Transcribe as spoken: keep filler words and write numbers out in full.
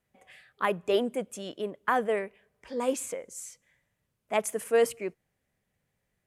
identity in other places. That's the first group.